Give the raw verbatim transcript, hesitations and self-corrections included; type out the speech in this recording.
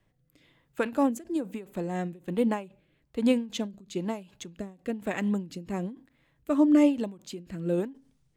Vẫn còn rất nhiều việc phải làm về vấn đề này. Thế nhưng trong cuộc chiến này, chúng ta cần phải ăn mừng chiến thắng. Và hôm nay là một chiến thắng lớn.